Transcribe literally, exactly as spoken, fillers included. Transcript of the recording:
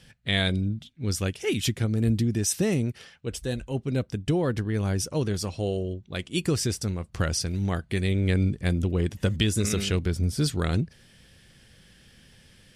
and was like, hey, you should come in and do this thing, which then opened up the door to realize, oh, there's a whole like ecosystem of press and marketing and, and the way that the business mm. of show business is run.